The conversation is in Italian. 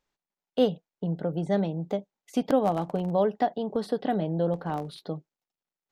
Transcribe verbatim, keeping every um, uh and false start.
e, improvvisamente, si trovava coinvolta in questo tremendo olocausto.